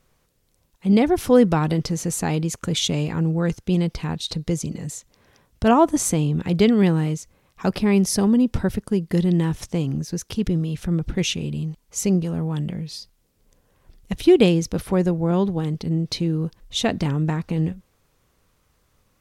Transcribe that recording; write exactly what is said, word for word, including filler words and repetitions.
I never fully bought into society's cliche on worth being attached to busyness, but all the same, I didn't realize how carrying so many perfectly good enough things was keeping me from appreciating singular wonders. A few days before the world went into shutdown back in